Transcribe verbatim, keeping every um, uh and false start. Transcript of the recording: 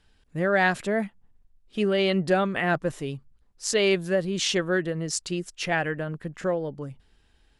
Thereafter, he lay in dumb apathy, save that he shivered and his teeth chattered uncontrollably.